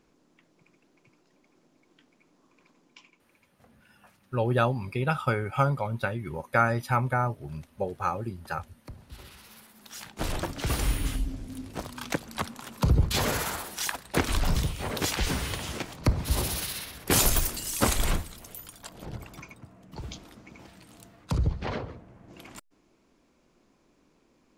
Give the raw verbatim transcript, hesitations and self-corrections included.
老友唔記得去香港仔漁獲街參加緩步跑練習